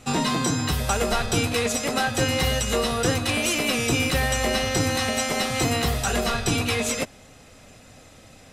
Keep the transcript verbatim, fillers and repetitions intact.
alpha की cassette बाजे जोर की रे, अल्फा की कैसेट